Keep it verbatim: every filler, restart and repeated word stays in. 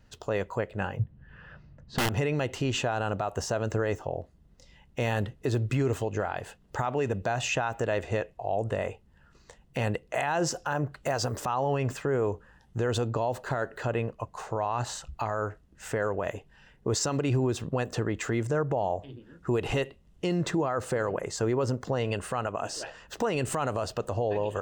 play a quick nine. So I'm hitting my tee shot on about the seventh or eighth hole, and it's a beautiful drive. Probably the best shot that I've hit all day. And as I'm as I'm following through, there's a golf cart cutting across our fairway. It was somebody who was went to retrieve their ball, mm-hmm. who had hit into our fairway. So he wasn't playing in front of us. Right. He was playing in front of us, but the hole over.